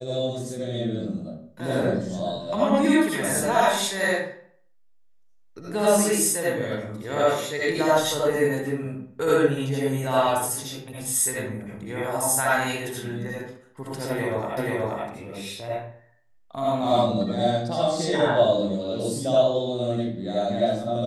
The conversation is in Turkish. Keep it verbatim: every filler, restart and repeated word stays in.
olmak istemeyebilirim de. Evet. Ama, Ama diyor ki mesela işte gazı istemiyorum diyor. İşte ilaçla denedim, ölmeyince mide ağrısı çekmek istemiyorum diyor. Hastaneye götürünce kurtarıyorlar, diyorlar diyor işte. Anladım. Yani tam şeye bağlanıyorlar. O silahlı olan örnek bu. Yani gerçekten